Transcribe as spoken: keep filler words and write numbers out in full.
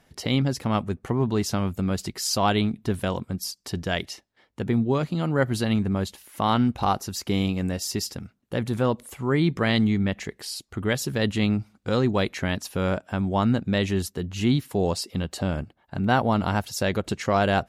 The team has come up with probably some of the most exciting developments to date. They've been working on representing the most fun parts of skiing in their system. They've developed three brand new metrics: progressive edging, early weight transfer, and one that measures the G-force in a turn. And that one, I have to say, I got to try it out